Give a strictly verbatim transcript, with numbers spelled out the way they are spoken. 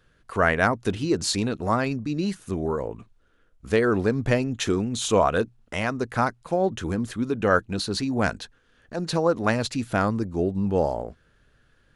cried out that he had seen it lying beneath the world. There Limpang Tung sought it, and the cock called to him through the darkness as he went, until at last he found the golden ball.